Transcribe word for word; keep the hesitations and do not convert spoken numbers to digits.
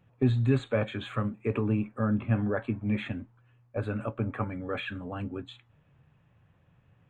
His dispatches from Italy earned him recognition as an up-and-coming Russian language.